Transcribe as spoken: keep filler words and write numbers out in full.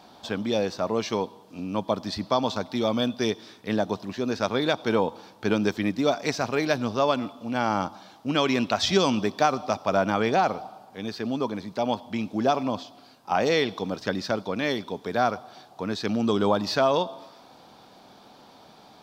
En vía de desarrollo no participamos activamente en la construcción de esas reglas, pero, pero en definitiva esas reglas nos daban una, una orientación de cartas para navegar en ese mundo que necesitamos vincularnos a él, comercializar con él, cooperar con ese mundo globalizado.